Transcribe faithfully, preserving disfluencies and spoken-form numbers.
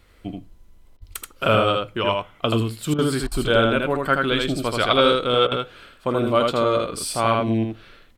Mhm. Äh, ja, ja, also zusätzlich zu der Network Calculations, was ja alle äh, von den Vultrs haben,